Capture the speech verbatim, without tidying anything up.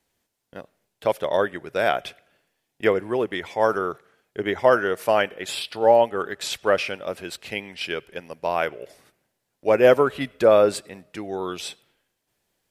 Now, tough to argue with that. You know, it'd really be harder, it'd be harder to find a stronger expression of his kingship in the Bible. Whatever he does endures